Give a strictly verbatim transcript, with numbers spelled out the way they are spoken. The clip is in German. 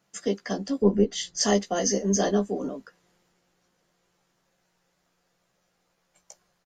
Alfred Kantorowicz zeitweise in seiner Wohnung.